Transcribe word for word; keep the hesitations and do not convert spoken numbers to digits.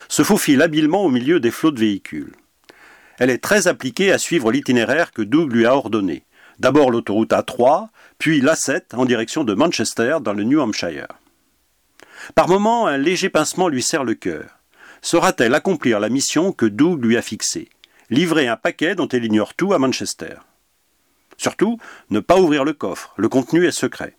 se faufile habilement au milieu des flots de véhicules. Elle est très appliquée à suivre l'itinéraire que Doug lui a ordonné. D'abord l'autoroute A trois, puis l'A sept en direction de Manchester dans le New Hampshire. Par moments, un léger pincement lui serre le cœur. Saura-t-elle accomplir la mission que Doug lui a fixée, livrer un paquet dont elle ignore tout à Manchester? Surtout, ne pas ouvrir le coffre, le contenu est secret.